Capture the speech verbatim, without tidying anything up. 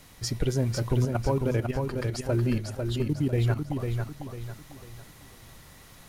Si presenta si come una polvere bianca cristallina, solubile in acqua.